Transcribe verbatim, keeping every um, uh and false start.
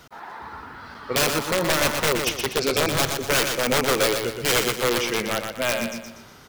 But I'll defer my approach because I don't have to write for an overlay to appear the poetry in my command.